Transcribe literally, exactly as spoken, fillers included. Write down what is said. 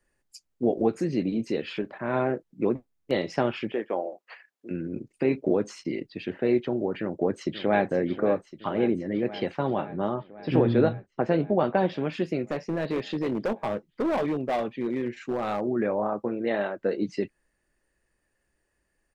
我我自己理解是它有点像是这种，嗯，非国企，就是非中国这种国企之外的一个行业里面的一个铁饭碗吗？就是我觉得嗯好像你不管干什么事情，在现在这个世界，你都好都要用到这个运输啊、物流啊、供应链啊的一些